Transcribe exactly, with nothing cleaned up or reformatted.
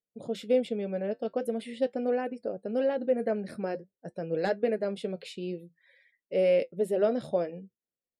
חושבים שמיומנויות רכות זה משהו שאתה נולד איתו, אתה נולד בן אדם נחמד, אתה נולד בן אדם שמקשיב, וזה לא נכון.